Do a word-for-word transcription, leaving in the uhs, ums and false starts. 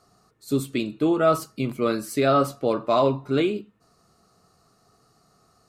Sus pinturas, influenciadas por Paul Klee.